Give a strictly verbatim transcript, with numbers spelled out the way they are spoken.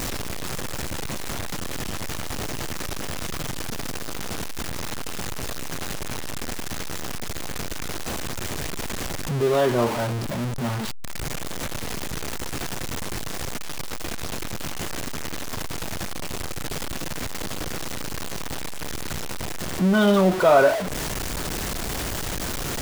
Bem legal, cara, tá muito massa. Não, cara.